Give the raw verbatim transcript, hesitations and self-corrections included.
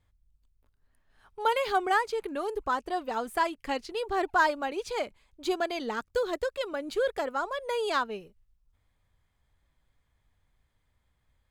મને હમણાં જ એક નોંધપાત્ર વ્યાવસાયિક ખર્ચની ભરપાઈ મળી છે, જે મને લાગતું હતું કે મંજૂર કરવામાં નહીં આવે.